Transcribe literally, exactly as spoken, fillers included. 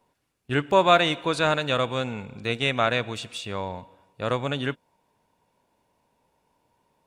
율법 아래 있고자 하는 여러분, 내게 말해 보십시오. 여러분은 율법